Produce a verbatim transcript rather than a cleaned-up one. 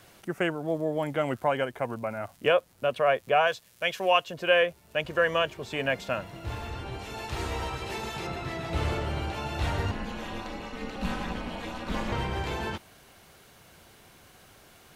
your favorite World War One gun, we probably got it covered by now. Yep, that's right. Guys, thanks for watching today. Thank you very much. We'll see you next time.